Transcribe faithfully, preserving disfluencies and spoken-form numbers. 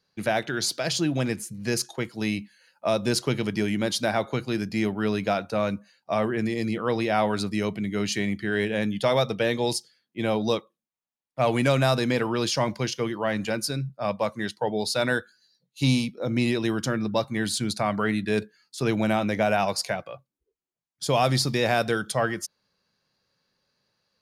factor, especially when it's this quickly, uh, this quick of a deal. You mentioned that how quickly the deal really got done uh, in the in the early hours of the open negotiating period. And you talk about the Bengals. You know, look, uh, we know now they made a really strong push to go get Ryan Jensen, uh, Buccaneers Pro Bowl center. He immediately returned to the Buccaneers as soon as Tom Brady did. So they went out and they got Alex Kappa. So obviously they had their targets